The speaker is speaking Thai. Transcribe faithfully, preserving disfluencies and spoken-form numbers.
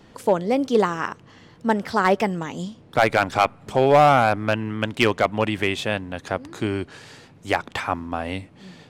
ฝนเล่นกีฬามันคล้ายกันไหมคล้ายกันครับเพราะว่ามันมันเกี่ยวกับ motivation นะครับคืออยากทำไหม